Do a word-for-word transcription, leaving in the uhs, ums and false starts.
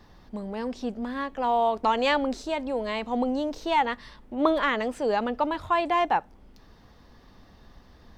มึงไม่ต้องคิดมากหรอกตอนเนี้ยมึงเครียดอยู่ไงพอมึงยิ่งเครียดนะมึงอ่านหนังสือมันก็ไม่ค่อยได้แบบ